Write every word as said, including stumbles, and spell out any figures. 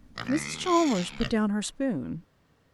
Missus Chalmers put down her spoon.